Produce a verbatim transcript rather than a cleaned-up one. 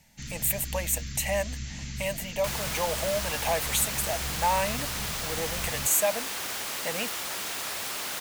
In fifth place at ten, Anthony Dunkel and Joel Holm in a tie for sixth at nine, Whittier Lincoln at seven, and eighth